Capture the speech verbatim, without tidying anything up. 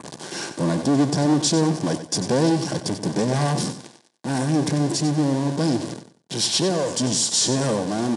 But when I do get time to chill, like today, I took the day off. I ain't turning the T V on all day. Just chill, just chill, man.